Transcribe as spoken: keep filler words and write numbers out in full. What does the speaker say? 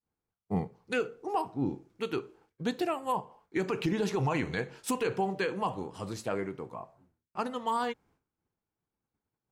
うん。で、うまく、だって、ベテランが、やっぱり切り出しがうまいよね。外へポンってうまく外してあげるとか。あれの間合い